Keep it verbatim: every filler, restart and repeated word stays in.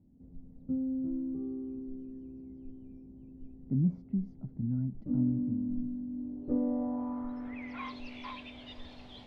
The mysteries of the night are revealed.